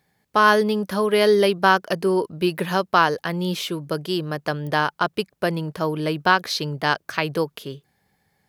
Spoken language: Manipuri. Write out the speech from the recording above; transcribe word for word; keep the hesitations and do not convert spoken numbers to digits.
ꯄꯥꯜ ꯅꯤꯡꯊꯧꯔꯦꯜ ꯂꯩꯕꯥꯛ ꯑꯗꯨ ꯕꯤꯒ꯭ꯔꯍꯄꯥꯜ ꯑꯅꯤ ꯁꯨꯕꯒꯤ ꯃꯇꯝꯗ ꯑꯄꯤꯛꯄ ꯅꯤꯡꯊꯧ ꯂꯩꯕꯥꯛꯁꯤꯡꯗ ꯈꯥꯏꯗꯣꯛꯈꯤ꯫